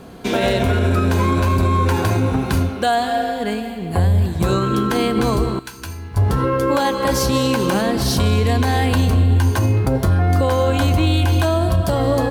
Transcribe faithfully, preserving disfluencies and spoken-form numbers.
誰が呼んでも私は知らない恋人と